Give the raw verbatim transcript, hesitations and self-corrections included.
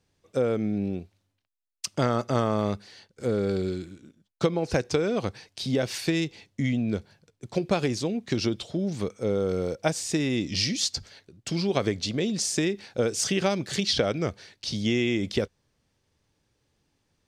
euh, un, un euh, commentateur qui a fait une comparaison que je trouve euh, assez juste, toujours avec Gmail, c'est euh, Sriram Krishan, qui, est, qui a